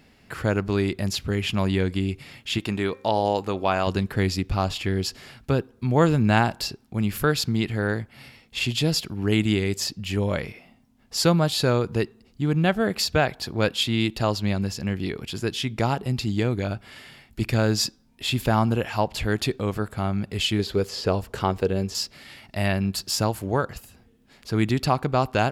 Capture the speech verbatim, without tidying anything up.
incredibly inspirational yogi. She can do all the wild and crazy postures. But more than that, when you first meet her, she just radiates joy. So much so that you would never expect what she tells me on this interview, which is that she got into yoga because she found that it helped her to overcome issues with self-confidence and self-worth. So we do talk about that.